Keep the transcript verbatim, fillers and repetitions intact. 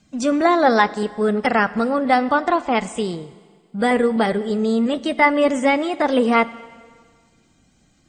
Jumlah lelaki pun kerap mengundang kontroversi. Baru-baru ini Nikita Mirzani terlihat